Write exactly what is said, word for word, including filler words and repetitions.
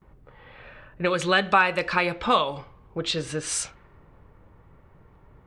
And it was led by the Kayapo, which is this